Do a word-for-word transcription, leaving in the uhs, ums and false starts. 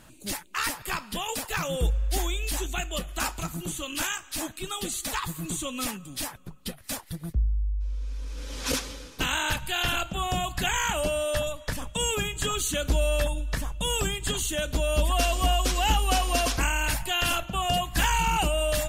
Acabou o caô. O índio vai botar pra funcionar o que não está funcionando. Acabou o caô. O índio chegou. O índio chegou. Oh, oh, oh, oh, oh. Acabou o caô.